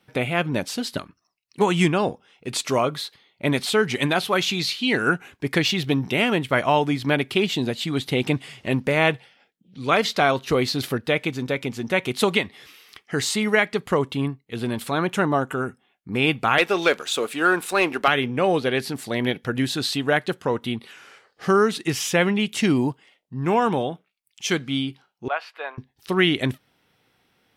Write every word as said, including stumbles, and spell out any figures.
they have in that system? Well, you know, it's drugs and it's surgery. And that's why she's here, because she's been damaged by all these medications that she was taking and bad lifestyle choices for decades and decades and decades. So again, her C-reactive protein is an inflammatory marker made by the liver. So if you're inflamed, your body knows that it's inflamed and it produces C-reactive protein. Hers is seventy-two. Normal should be less than three. And